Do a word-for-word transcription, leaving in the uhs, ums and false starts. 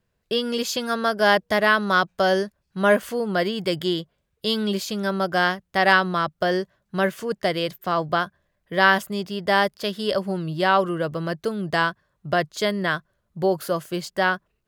ꯏꯪ ꯂꯤꯁꯤꯡ ꯑꯃꯒ ꯇꯔꯥꯃꯥꯄꯜ ꯃꯔꯐꯨꯃꯔꯤꯗꯒꯤ ꯢꯪ ꯂꯤꯁꯤꯡ ꯑꯃꯒ ꯇꯔꯥꯃꯥꯄꯜ ꯃꯔꯐꯨꯇꯔꯦꯠ ꯐꯥꯎꯕ ꯔꯥꯖꯅꯤꯇꯤꯗ ꯆꯍꯤ ꯑꯍꯨꯝ ꯌꯥꯎꯔꯨꯔꯕ ꯃꯇꯨꯡꯗ ꯕꯆꯆꯟꯅ ꯕꯣꯛꯁ ꯑꯣꯐꯤꯁꯇ